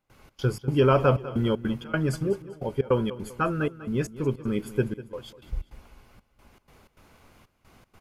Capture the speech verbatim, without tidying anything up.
Przez długie lata był nieobliczalnie smutną ofiarą nieustannej i niestrudzonej wstydliwości.